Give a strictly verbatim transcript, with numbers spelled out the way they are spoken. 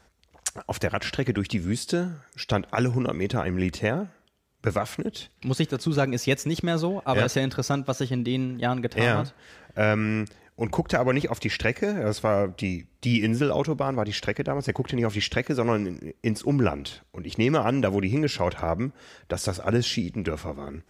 Auf der Radstrecke durch die Wüste stand alle hundert Meter ein Militär, bewaffnet. Muss ich dazu sagen, ist jetzt nicht mehr so, aber ja. ist ja interessant, was sich in den Jahren getan ja. hat. Ähm, und guckte aber nicht auf die Strecke, das war die, die Inselautobahn, war die Strecke damals, er guckte nicht auf die Strecke, sondern in, ins Umland. Und ich nehme an, da wo die hingeschaut haben, dass das alles Schiitendörfer waren.